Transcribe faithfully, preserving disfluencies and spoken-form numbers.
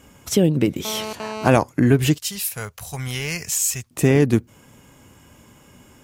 sortir une B D. Alors, l'objectif premier, c'était de